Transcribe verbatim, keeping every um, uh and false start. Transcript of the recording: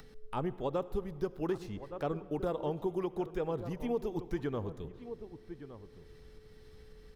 আমি পদার্থবিদ্যা পড়েছি, কারণ ওটার অঙ্কগুলো করতে আমার রীতিমতো উত্তেজনা হতো।